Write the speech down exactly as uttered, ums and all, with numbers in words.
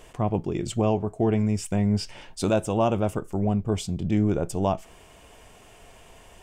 probably as well, recording these things. So that's a lot of effort for one person to do. That's a lot